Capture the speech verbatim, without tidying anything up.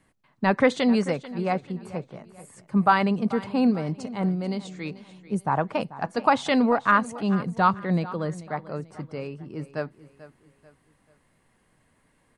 Now, Christian now, music, Christian V I P music, tickets, tickets, combining entertainment and ministry. ministry. Is that okay? That's the question we're asking Doctor Nicholas Greco today. He is the